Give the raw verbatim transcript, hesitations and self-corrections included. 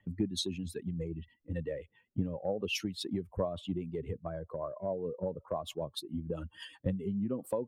of good decisions that you made in a day. You know, all the streets that you've crossed, you didn't get hit by a car, all the, all the crosswalks that you've done. And, and you don't focus